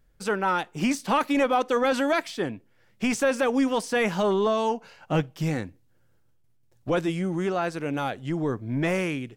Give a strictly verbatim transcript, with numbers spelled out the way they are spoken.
or not, he's talking about the resurrection. He says that we will say hello again. Whether you realize it or not, you were made